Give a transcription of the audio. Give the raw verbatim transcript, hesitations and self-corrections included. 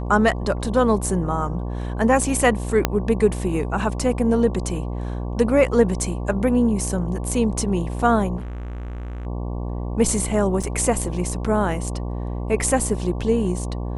I met Doctor Donaldson, ma'am, and as he said fruit would be good for you, I have taken the liberty, the great liberty, of bringing you some that seemed to me fine." Missus Hale was excessively surprised, excessively pleased.